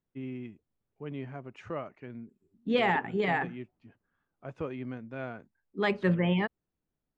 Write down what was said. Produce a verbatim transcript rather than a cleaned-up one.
the when you have a truck and yeah, yeah. You, I thought you meant that. Like so, the van?